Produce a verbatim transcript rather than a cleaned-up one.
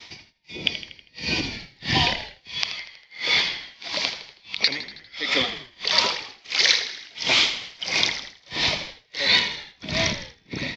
Come in. Take your line.